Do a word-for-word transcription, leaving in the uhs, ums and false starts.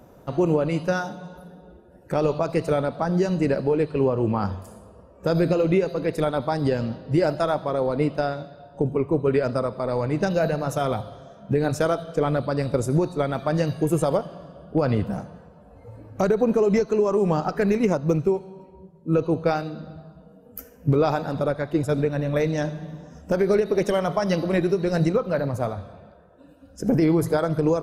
Pun wanita kalau pakai celana panjang tidak boleh keluar rumah. Tapi kalau dia pakai celana panjang di antara para wanita, kumpul-kumpul di antara para wanita, enggak ada masalah. Dengan syarat celana panjang tersebut celana panjang khusus apa? Wanita. Adapun kalau dia keluar rumah akan dilihat bentuk lekukan, belahan antara kaki yang satu dengan yang lainnya. Tapi kalau dia pakai celana panjang kemudian ditutup dengan jilbab enggak ada masalah. Seperti ibu sekarang keluar